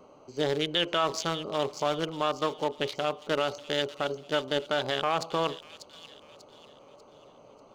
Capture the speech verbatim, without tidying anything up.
जहरीले टॉक्सिन और फाजिल मादों को पेशाब के रास्ते खारिज कर देता है। खास तौर